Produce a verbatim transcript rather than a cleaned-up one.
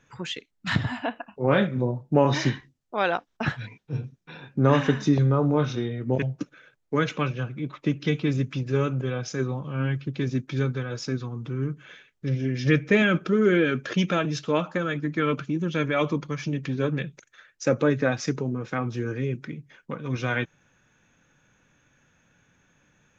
Crochet. Ouais, bon, moi aussi. Voilà. Non, effectivement, moi j'ai bon, ouais, je pense que j'ai écouté quelques épisodes de la saison un, quelques épisodes de la saison deux. Je- J'étais un peu euh, pris par l'histoire quand même à quelques reprises. J'avais hâte au prochain épisode, mais ça n'a pas été assez pour me faire durer. Et puis, ouais, donc j'ai arrêté.